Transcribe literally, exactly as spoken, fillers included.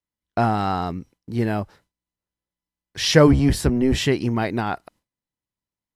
um, you know, show you some new shit you might not